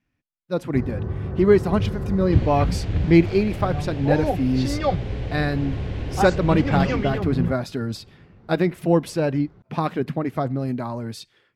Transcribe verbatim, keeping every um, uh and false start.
That's what he did. He raised one hundred fifty million bucks, made eighty-five percent net of fees, and sent the money packing back to his investors. I think Forbes said he pocketed twenty-five million dollars